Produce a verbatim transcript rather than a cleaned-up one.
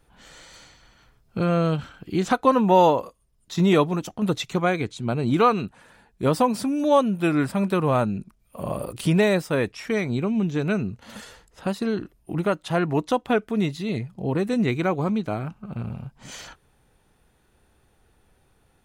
어, 이 사건은 뭐 진위 여부는 조금 더 지켜봐야겠지만은 이런 여성 승무원들을 상대로 한 어, 기내에서의 추행 이런 문제는 사실 우리가 잘 못 접할 뿐이지 오래된 얘기라고 합니다. 어.